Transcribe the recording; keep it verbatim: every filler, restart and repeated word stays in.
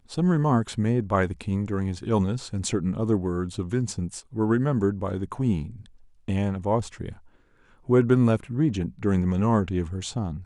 Some remarks made by the king during his illness and certain other words of Vincent's were remembered by the queen, Anne of Austria, who had been left regent during the minority of her son.